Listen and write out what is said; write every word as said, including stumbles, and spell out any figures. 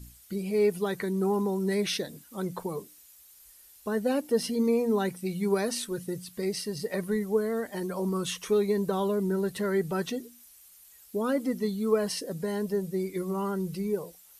behave like a normal nation, unquote. By that, does he mean like the U S with its bases everywhere and almost trillion-dollar military budget? Why did the U S abandon the Iran deal